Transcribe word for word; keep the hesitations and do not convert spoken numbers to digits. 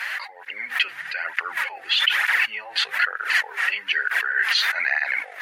According to the Denver Post, he also cared for injured birds and animals.